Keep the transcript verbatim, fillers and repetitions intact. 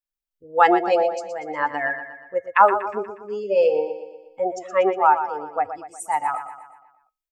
one thing to another without completing and time blocking what you've set out